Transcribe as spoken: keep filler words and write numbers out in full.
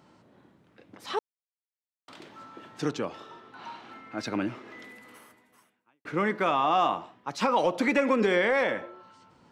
사... 들었죠? 아 잠깐만요. 그러니까 아 차가 어떻게 된 건데?